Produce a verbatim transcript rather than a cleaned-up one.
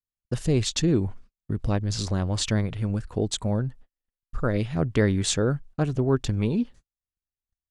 "The face, too," replied Missus Lamwell, staring at him with cold scorn. "Pray, how dare you, sir, utter the word to me?"